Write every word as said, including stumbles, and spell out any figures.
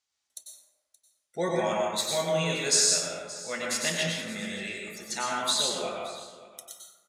Bourbon was formerly a vista, or an extension community of the town of Silvat.